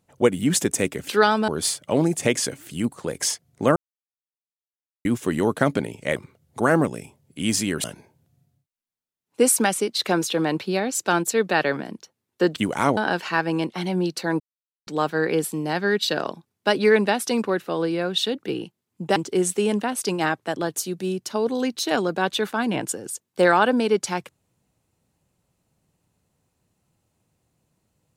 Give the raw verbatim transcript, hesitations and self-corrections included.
What used to take a few Drama. hours only takes a few clicks. Learn you for your company at Grammarly. Easier done. This message comes from N P R sponsor Betterment. The drama of having an enemy turned lover is never chill, but your investing portfolio should be. Betterment is the investing app that lets you be totally chill about your finances. Their automated tech